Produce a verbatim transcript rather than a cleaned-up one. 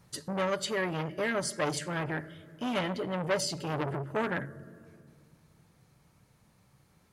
military and aerospace writer, and an investigative reporter.